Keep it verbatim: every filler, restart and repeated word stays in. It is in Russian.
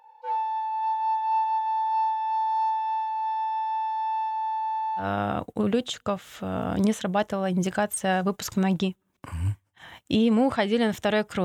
У летчиков не срабатывала индикация выпуска ноги. Угу. И мы уходили на второй круг.